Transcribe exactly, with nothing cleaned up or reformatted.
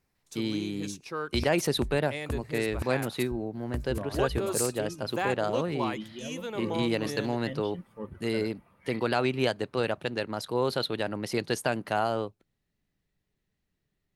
Y, y ya y se supera, como que bueno, sí hubo un momento de frustración, pero ya está superado y, y, y en este momento eh, tengo la habilidad de poder aprender más cosas o ya no me siento estancado.